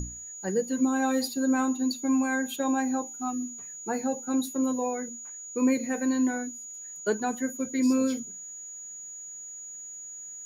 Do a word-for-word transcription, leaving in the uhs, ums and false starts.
I lifted my eyes to the mountains, from where shall my help come? My help comes from the Lord, who made heaven and earth. Let not your foot be moved.